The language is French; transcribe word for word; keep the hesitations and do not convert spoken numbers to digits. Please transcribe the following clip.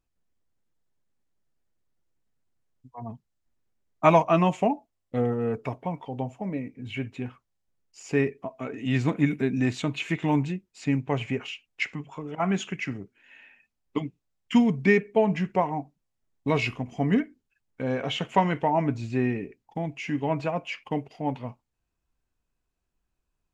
Voilà. Alors, un enfant, euh, t'as pas encore d'enfant, mais je vais te dire, c'est, euh, ils ont, ils- les scientifiques l'ont dit, c'est une page vierge. Tu peux programmer ce que tu veux. Donc, tout dépend du parent. Là, je comprends mieux. Euh, à chaque fois, mes parents me disaient, quand tu grandiras, tu comprendras.